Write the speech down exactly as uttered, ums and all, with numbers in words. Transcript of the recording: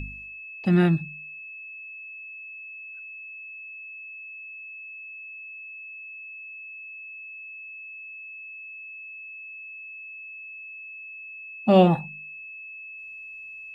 تمام. اه.